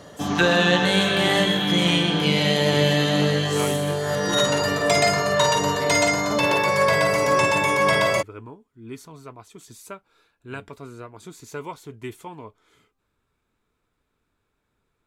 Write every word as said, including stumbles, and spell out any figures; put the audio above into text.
Burning everything is. Vraiment, l'essence des arts martiaux, c'est ça. L'importance des arts martiaux, c'est savoir se défendre